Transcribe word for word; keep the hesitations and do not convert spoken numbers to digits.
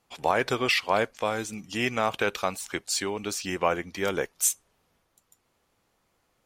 Weitere Schreibweisen je nach der Transkription des jeweiligen Dialekts.